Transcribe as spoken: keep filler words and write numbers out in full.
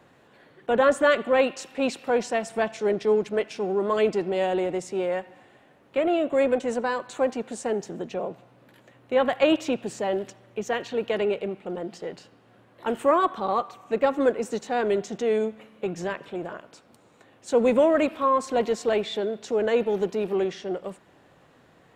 But as that great peace process veteran George Mitchell reminded me earlier this year, getting agreement is about twenty percent of the job. The other eighty percent is actually getting it implemented. And for our part, the government is determined to do exactly that. So we've already passed legislation to enable the devolution of